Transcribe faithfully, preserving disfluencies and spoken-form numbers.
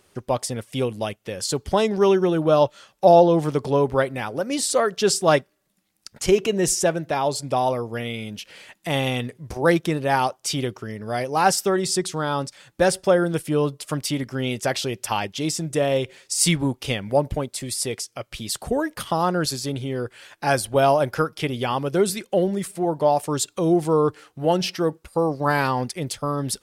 bucks in a field like this. So playing really, really well all over the globe right now. Let me start just like taking this seven thousand dollars range and breaking it out tee to green, right? Last thirty-six rounds, best player in the field from tee to green. It's actually a tie. Jason Day, Siwoo Kim, one point two six apiece. Corey Connors is in here as well, and Kurt Kitayama. Those are the only four golfers over one stroke per round in terms